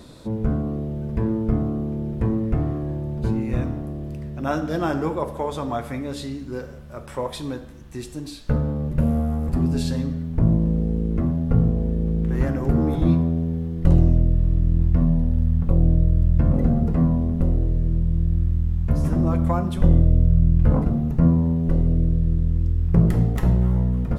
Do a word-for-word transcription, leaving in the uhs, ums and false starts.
See, uh, and I, then I look, of course, on my finger, see the approximate distance. Do the same. Play an open E. Still not quite in tune.